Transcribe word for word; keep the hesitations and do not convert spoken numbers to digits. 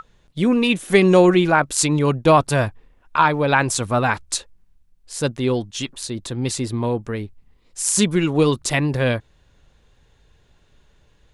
You need fear no relapse in your daughter. I will answer for that, said the old gypsy to Missus Mowbray. Sybil will tend her.